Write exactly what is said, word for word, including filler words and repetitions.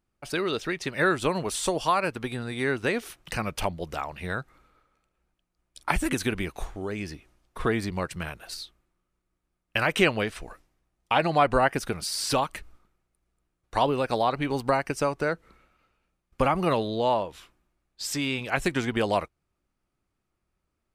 They were the three team. Arizona was so hot at the beginning of the year. They've kind of tumbled down here. I think it's going to be a crazy, crazy March Madness. And I can't wait for it. I know my bracket's going to suck. Probably like a lot of people's brackets out there. But I'm going to love seeing, I think there's going to be a lot of